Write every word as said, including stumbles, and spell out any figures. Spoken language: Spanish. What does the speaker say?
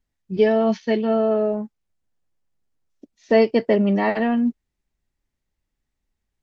Yo sé lo, sé que terminaron,